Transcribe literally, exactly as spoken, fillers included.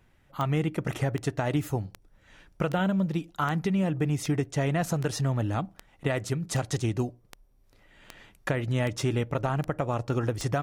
America പ്രഖ്യാപിച്ച താരിഫും പ്രധാനമന്ത്രി Antony അൽബനീസിയുടെ China സന്ദർശനവുമെല്ലാം രാജ്യം ചർച്ച ചെയ്തു. കഴിഞ്ഞയാഴ്ചയിലെ പ്രധാനപ്പെട്ട വാർത്തകളുടെ വിശദാംശം